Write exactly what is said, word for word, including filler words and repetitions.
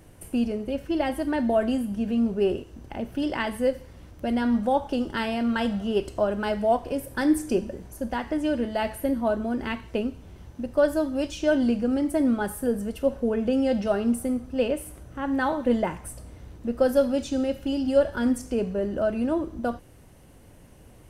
experience. They feel as if my body is giving way. I feel as if when I'm walking, I am my gait or my walk is unstable. So that is your relaxin hormone acting, because of which your ligaments and muscles which were holding your joints in place have now relaxed, because of which you may feel you're unstable, or you know, doc